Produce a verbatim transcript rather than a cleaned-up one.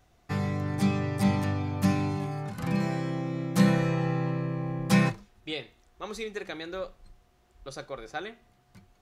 Bien, vamos a ir intercambiando los acordes, ¿sale?